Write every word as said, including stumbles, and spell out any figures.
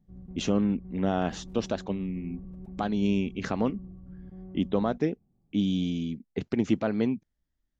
y son unas tostas con pan y, y jamón y tomate, y es principalmente